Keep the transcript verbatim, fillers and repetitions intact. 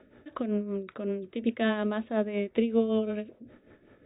con, con típica masa de trigo